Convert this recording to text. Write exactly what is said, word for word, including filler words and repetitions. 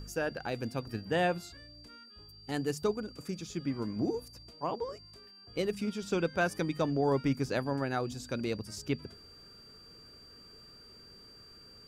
said, I've been talking to the devs, and this token feature should be removed, probably, in the future, so the pass can become more O P, because everyone right now is just going to be able to skip the